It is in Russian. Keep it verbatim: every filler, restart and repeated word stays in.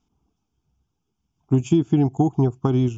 включи фильм кухня в париже